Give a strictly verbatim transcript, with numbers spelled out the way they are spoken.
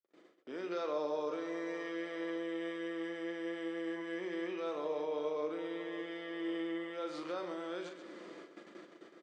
بی قراری بی قراری از غمش